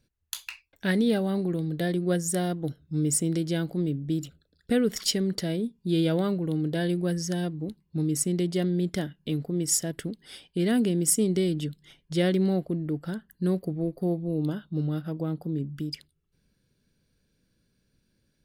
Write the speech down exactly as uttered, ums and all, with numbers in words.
Ani yawangula omudaali gwa zzaabu mu misinde gya nkumi bbiri? Peruth Chemutai ye yawangula omudaali gwa zzaabu mu misinde gya mita enkumi ssatu era ng'emisinde egyo gyalimu okudduka n'okubuuka obuuma mu mwaka gwa nkumi bbiri.